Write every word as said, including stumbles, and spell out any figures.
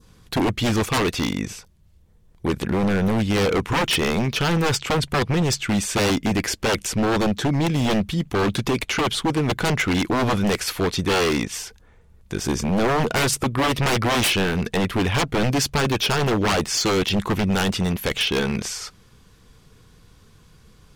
to appease authorities. With Lunar New Year approaching, China's Transport Ministry say it expects more than two million people to take trips within the country over the next forty days. This is known as the Great Migration, and it will happen despite a China-wide surge in COVID nineteen infections.